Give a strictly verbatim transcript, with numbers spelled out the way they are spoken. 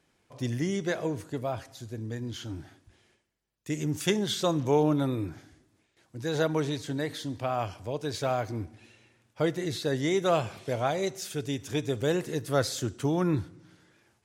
Die Liebe aufgewacht zu den Menschen, die im Finstern wohnen. Und deshalb muss ich zunächst ein paar Worte sagen. Heute ist ja jeder bereit, für die dritte Welt etwas zu tun.